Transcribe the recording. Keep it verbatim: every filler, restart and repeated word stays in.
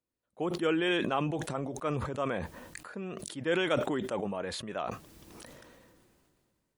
곧 열릴 남북 당국 간 회담에 큰 기대를 갖고 있다고 말했습니다.